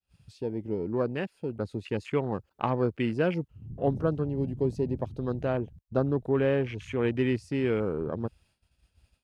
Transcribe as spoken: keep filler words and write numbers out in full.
Aussi avec l'O N F, l'association Arbres et Paysages, on plante au niveau du conseil départemental, dans nos collèges, sur les délaissés. Euh,